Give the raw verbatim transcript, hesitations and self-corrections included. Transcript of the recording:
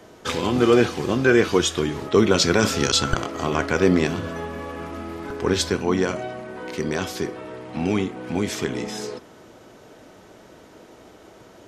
¿Dónde lo dejo? ¿Dónde dejo esto yo? Doy las gracias a, a la Academia por este Goya que me hace muy, muy feliz.